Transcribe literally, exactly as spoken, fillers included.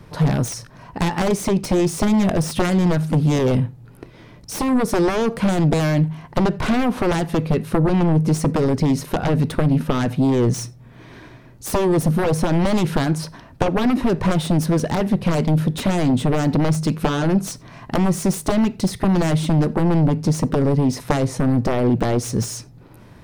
House, our A C T Senior Australian of the Year. Sue was a loyal Canberran and a powerful advocate for women with disabilities for over twenty-five years. Sue was a voice on many fronts, but one of her passions was advocating for change around domestic violence and the systemic discrimination that women with disabilities face on a daily basis.